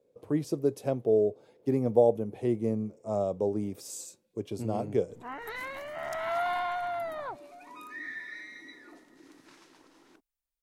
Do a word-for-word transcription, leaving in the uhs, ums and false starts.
priests of the temple getting involved in pagan uh, beliefs, which is mm. not good.